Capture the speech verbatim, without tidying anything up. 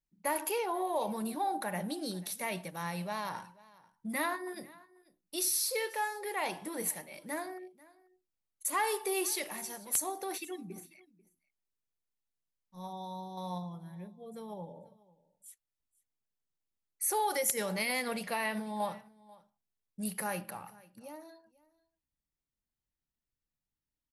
だけをもう日本から見に行きたいって場合は、何、一週間ぐらい、どうですかね。なん、最低一週間、あ、じゃあもう相当広いんですね。ああ、なるほど。そうですよね。乗り換えもにかいか。いやー、